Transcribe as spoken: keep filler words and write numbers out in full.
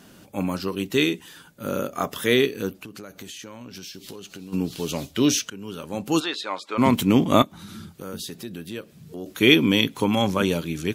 en majorité. Euh, après, euh, toute la question, je suppose que nous nous posons tous, que nous avons posé séance tenante, nous, hein, euh, c'était de dire, ok, mais comment on va y arriver?